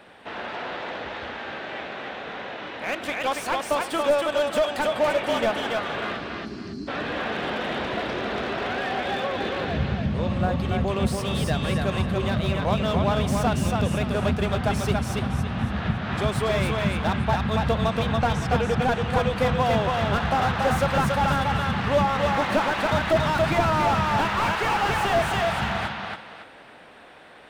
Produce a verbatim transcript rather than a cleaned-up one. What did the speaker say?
Hendrik Dos Santos juga menunjukkan kualitinya. Belum lagi dibolosi dan mereka mempunyai rona warisan untuk mereka berterima kasih. Josue dapat untuk memintas kedudukan Kebo antara ke sebelah kanan. Ruang bukaan untuk Akia. Akia masih.